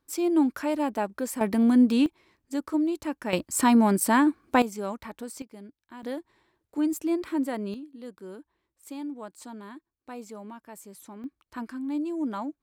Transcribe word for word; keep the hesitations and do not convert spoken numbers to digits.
मोनसे नंखाय रादाब गोसारदोंमोन दि जोखोमनि थाखाय साइमन्ड्सआ बायजोआव थाथ'सिगोन आरो कुइन्सलेन्ड हानजानि लोगो शेन वाटसनआ बायजोआव माखासे सम थांखांनायनि उनाव